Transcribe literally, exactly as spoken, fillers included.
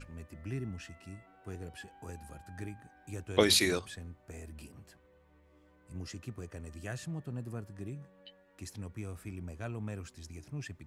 με την πλήρη μουσική που έγραψε ο Edvard Grieg για το έργο Peer Gynt. Η μουσική που έκανε διάσημο τον Edvard Grieg και στην οποία οφείλει μεγάλο μέρος της διεθνούς επιτυχίας